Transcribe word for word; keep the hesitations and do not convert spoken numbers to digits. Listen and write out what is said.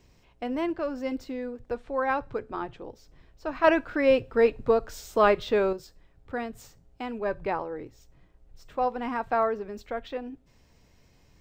and then goes into the four output modules. So how to create great books, slideshows, prints, and web galleries. It's twelve and a half hours of instruction.